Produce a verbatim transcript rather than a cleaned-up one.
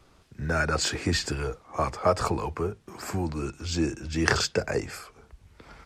Nadat ze gisteren hard hard gelopen, voelde ze zich stijf.